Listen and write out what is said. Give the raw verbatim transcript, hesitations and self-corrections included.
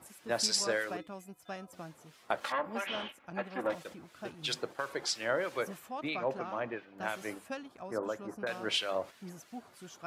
necessarily accomplish. I feel like the, just the perfect scenario, but being open-minded and having, you know, like you said, Rochelle,